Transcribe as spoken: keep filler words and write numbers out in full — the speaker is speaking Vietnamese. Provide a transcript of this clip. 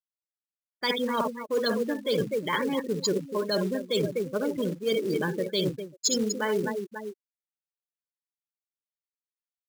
Tại kỳ họp, Hội đồng nhân dân tỉnh đã nghe Thường trực Hội đồng nhân dân tỉnh và các thành viên Ủy ban nhân dân tỉnh trình bày